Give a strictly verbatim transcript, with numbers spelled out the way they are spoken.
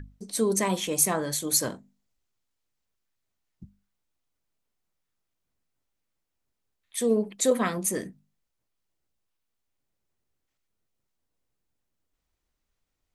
住在学校的宿舍。租租房子。